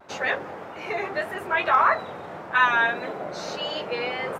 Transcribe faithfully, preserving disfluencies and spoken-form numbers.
Shrimp. This is my dog. Um, she is